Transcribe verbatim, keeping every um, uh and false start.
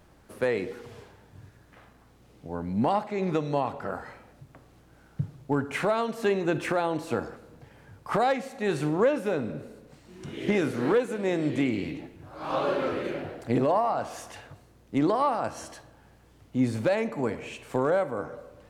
faith. We're mocking the mocker. We're trouncing the trouncer. Christ is risen. He is risen indeed. Hallelujah. He lost. He lost. He's vanquished forever.